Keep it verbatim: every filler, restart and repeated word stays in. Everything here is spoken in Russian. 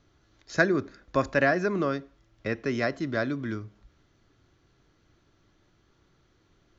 салют повторяй за мной это я тебя люблю